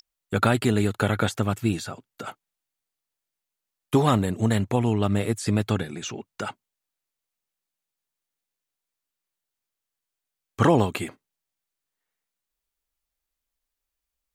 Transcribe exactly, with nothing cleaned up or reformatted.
ja kaikille, jotka rakastavat viisautta. Tuhannen unen polulla me etsimme todellisuutta. Prologi.